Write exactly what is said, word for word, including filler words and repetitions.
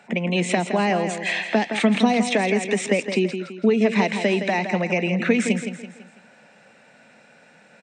happening in New South Wales. But from Play Australia's perspective, we have had feedback and we're getting increasing